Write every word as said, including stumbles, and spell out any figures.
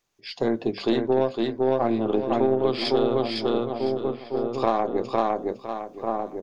stellte Gregor, Gregor eine rhetorische Frage, Frage, Frage, Frage.